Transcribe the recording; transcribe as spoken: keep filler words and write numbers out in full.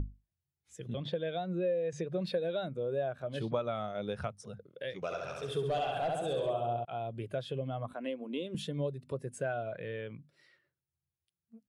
סרטון של ערן זה סרטון של ערן, אתה יודע, חמש... שהוא בא ל-אחת עשרה. שהוא בא ל-אחת עשרה. שהוא בא ל-אחת עשרה, או הביתה שלו מהמחנה אימונים, שמאוד התפוצצה.